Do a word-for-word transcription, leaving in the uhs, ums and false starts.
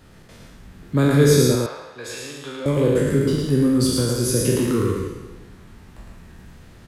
Malgré cela, la série demeure la plus petite des monospaces de sa catégorie.